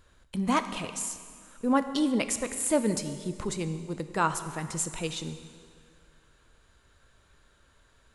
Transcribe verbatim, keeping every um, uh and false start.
In that case, we might even expect seventy, he put in with a gasp of anticipation.